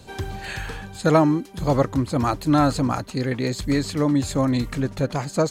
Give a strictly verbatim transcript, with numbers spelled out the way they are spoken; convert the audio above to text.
سلام خبركم سمعتنا سمعتي راديو اس بي اس لومي سوني كلتا تحساس